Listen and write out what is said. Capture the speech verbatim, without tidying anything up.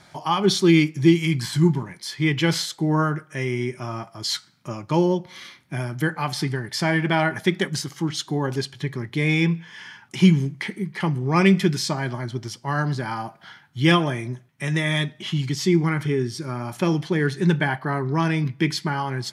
Obviously, the exuberance. He had just scored a, uh, a, a goal, uh, very obviously very excited about it. I think that was the first score of this particular game. He come running to the sidelines with his arms out, yelling, and then he, you could see one of his uh, fellow players in the background running, big smile on his